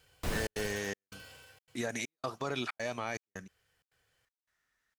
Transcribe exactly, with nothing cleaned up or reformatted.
آه، يعني ايه اخبار الحياة معاك يعني؟